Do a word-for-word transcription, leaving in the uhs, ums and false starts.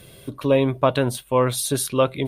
to claim patents for syslog implementation.